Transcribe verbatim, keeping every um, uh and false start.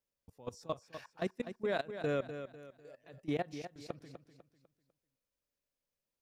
forth. So I think we're at the, at the edge of something